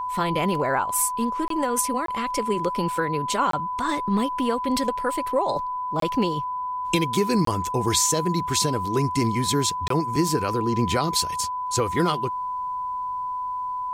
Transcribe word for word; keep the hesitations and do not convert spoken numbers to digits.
find anywhere else, including those who aren't actively looking for a new job, but might be open to the perfect role, like me. In a given month, over seventy percent of LinkedIn users don't visit other leading job sites. So if you're not looking...